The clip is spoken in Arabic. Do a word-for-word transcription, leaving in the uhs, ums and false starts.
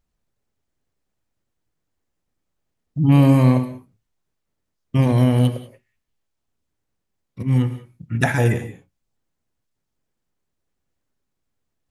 مم. مم. مم. ده حقيقي.